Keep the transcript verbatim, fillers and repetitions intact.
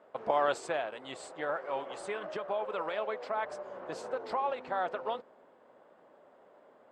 Barra said, and you you're, oh, you see them jump over the railway tracks. This is the trolley car that runs.